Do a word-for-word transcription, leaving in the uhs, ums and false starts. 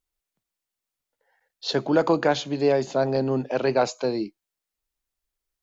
Sekulako ikasbidea izan genuen herri gaztedi.